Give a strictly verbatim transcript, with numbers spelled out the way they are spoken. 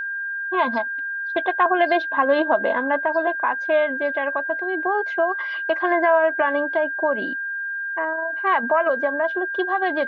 হ্যাঁ, হ্যাঁ, সেটা তাহলে বেশ ভালোই হবে। আমরা তাহলে কাছের যেটার কথা তুমি বলছো এখানে যাওয়ার প্ল্যানিংটাই করি। আহ হ্যাঁ, বলো যে আমরা আসলে কিভাবে যেতে